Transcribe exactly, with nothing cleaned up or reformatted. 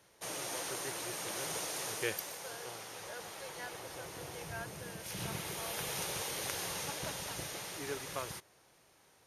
Okay. Either the pass.